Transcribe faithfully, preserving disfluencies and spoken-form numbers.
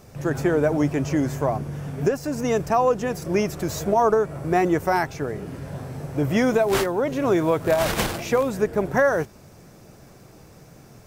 Metrics here that we can choose from. This is the intelligence leads to smarter manufacturing. The view that we originally looked at shows the comparison.